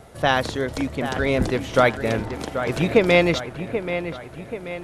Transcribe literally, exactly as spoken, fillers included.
faster if you can preemptive strike them. If you can manage, if you can manage, if you can manage.